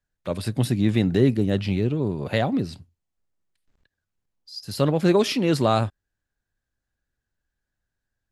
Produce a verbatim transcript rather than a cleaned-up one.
Pra você conseguir vender e ganhar dinheiro real mesmo. Você só não pode fazer igual os chineses lá.